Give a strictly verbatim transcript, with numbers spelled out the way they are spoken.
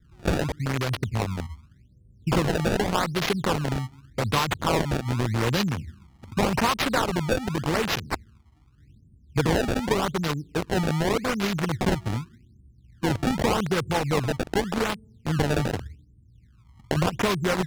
and ultimately rest upon them. Because I know to have this infirmity, but God's power may be revealed in me. So he talks about it in the book of Galatians. The Galatians were up in the, in the northern region of Turkey. There's two towns there called the Phrygia and Galatia. And that tells you everything